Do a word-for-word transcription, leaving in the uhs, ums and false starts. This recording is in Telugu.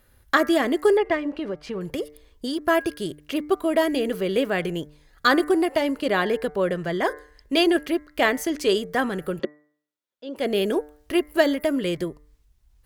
అది అనుకున్న టైంకి వచ్చి ఉంటే ఈపాటికి ట్రిప్పు కూడా నేను వెళ్ళేవాడిని. అనుకున్న టైంకి రాలేకపోవడం వల్ల నేను ట్రిప్ క్యాన్సిల్ చేయిద్దామనుకుంటున్నాను. ఇంక నేను ట్రిప్ వెళ్ళటం లేదు.